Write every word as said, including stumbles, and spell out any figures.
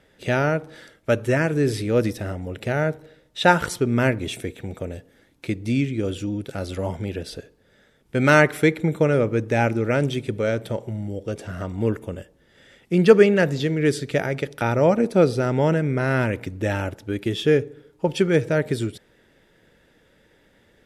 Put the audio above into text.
کرد و درد زیادی تحمل کرد، شخص به مرگش فکر میکنه که دیر یا زود از راه میرسه. به مرگ فکر میکنه و به درد و رنجی که باید تا اون موقع تحمل کنه. اینجا به این نتیجه میرسه که اگه قراره تا زمان مرگ درد بکشه، خب چه بهتر که زود.